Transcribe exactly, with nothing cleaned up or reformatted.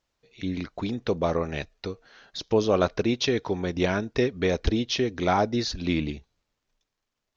Il quinto baronetto sposò l'attrice e commediante Beatrice Gladys Lillie.